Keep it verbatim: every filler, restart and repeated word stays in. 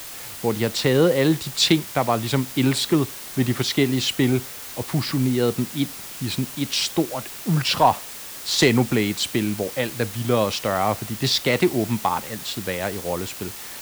hvor de har taget alle de ting, der var ligesom elsket ved de forskellige spil, og fusioneret dem ind i sådan et stort ultra Xenoblade-spil, hvor alt er vildere og større, fordi det skal det åbenbart altid være i rollespil.